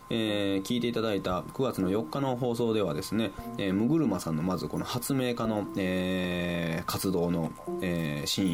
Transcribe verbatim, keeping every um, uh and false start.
えー、聞いていただいたくがつのよっかの放送ではですね、えー、ムグルマさんのまずこの発明家の、えー、活動の、えー、真